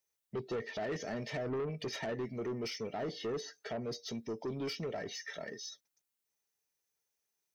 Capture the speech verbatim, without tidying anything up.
Mit der Kreiseinteilung des Heiligen Römischen Reiches kam es zum Burgundischen Reichskreis.